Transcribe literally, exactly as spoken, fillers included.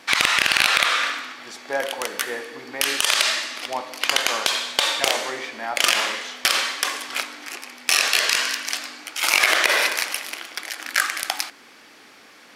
this bed quite a bit. We may want to check our calibration afterwards.